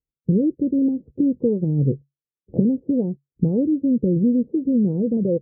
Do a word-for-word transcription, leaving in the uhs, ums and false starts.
ニュープリマス空港がある。この市はマオリ人とイギリス人の間で